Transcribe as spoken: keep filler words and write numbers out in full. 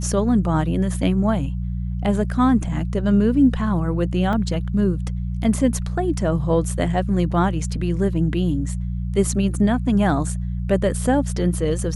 soul and body in the same way, as a contact of a moving power with the object moved. And since Plato holds the heavenly bodies to be living beings, this means nothing else but that substances of